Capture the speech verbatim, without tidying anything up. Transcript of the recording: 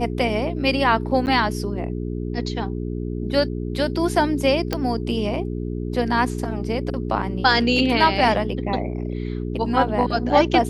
कहते हैं मेरी आंखों में आंसू है। अच्छा, जो जो तू समझे तो मोती है, जो ना समझे तो पानी है। पानी कितना है। प्यारा लिखा है, कितना बहुत प्यारा, बहुत बहुत कितना